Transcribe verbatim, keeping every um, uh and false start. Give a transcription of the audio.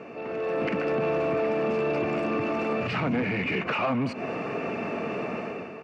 자네에게 감사.